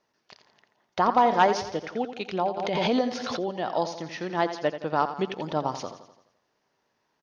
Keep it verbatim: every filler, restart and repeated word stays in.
Dabei reißt der totgeglaubte Helens Krone aus dem Schönheitswettbewerb mit unter Wasser.